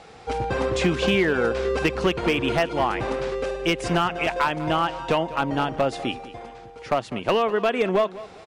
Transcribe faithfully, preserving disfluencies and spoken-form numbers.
to hear the clickbaity headline. It's not, I'm not, don't, I'm not BuzzFeed. Trust me. Hello, everybody, and welcome.